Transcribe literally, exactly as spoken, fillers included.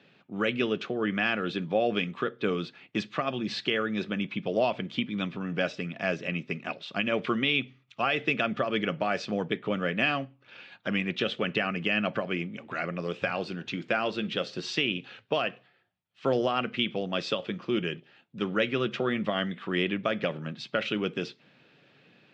regulatory matters involving cryptos is probably scaring as many people off and keeping them from investing as anything else. I know for me, I think I'm probably going to buy some more Bitcoin right now. I mean, it just went down again. I'll probably, you know, grab another thousand or two thousand just to see. But for a lot of people, myself included, the regulatory environment created by government, especially with this